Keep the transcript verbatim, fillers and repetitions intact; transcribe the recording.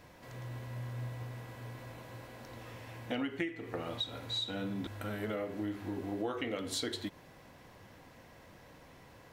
and repeat the process. And uh, you know, we've, we're working on sixty